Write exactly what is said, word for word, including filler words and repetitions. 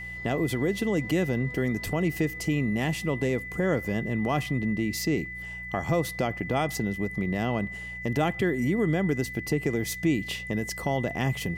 Now, it was originally given during the twenty fifteen National Day of Prayer event in Washington, D C Our host, Doctor Dobson, is with me now. And, and Doctor, you remember this particular speech and its call to action